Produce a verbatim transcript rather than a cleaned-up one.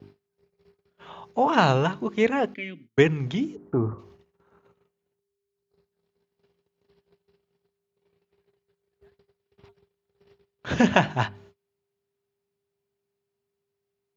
Oh alah, aku kira kayak band gitu.